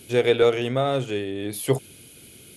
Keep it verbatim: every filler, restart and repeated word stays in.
gérer leur image et surtout